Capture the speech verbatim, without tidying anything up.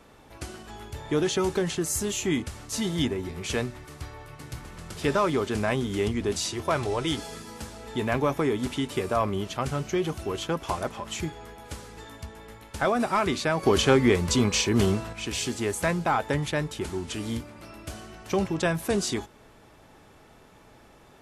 有的时候更是思绪、记忆的延伸。铁道有着难以言喻的奇幻魔力，也难怪会有一批铁道迷常常追着火车跑来跑去。台湾的阿里山火车远近驰名，是世界三大登山铁路之一。中途站奋起